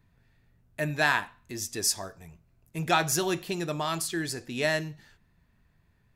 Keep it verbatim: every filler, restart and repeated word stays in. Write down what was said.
And that is disheartening. In Godzilla King of the Monsters, at the end,